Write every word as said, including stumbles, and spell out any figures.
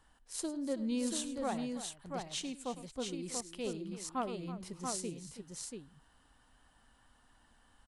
Soon the news spread, and the chief of police came hurrying to the scene.